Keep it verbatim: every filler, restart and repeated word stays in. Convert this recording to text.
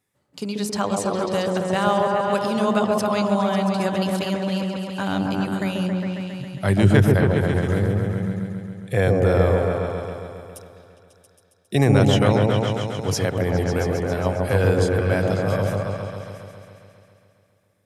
Can you just tell us a little bit about what you know about what's going on? Do you have any family um, in Ukraine? I do have family in Ukraine. And uh, in a nutshell, what's happening in Ukraine right now is a matter of